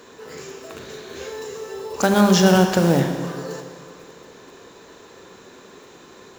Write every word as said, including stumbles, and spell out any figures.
канал жара тв.